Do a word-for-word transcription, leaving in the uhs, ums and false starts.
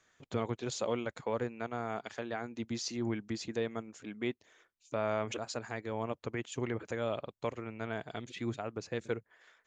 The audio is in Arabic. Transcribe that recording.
كنت انا كنت لسه اقول لك حوار ان انا اخلي عندي بي سي والبي سي دايما في البيت، فمش احسن حاجه. وانا بطبيعه شغلي محتاجه اضطر ان انا امشي وساعات بسافر،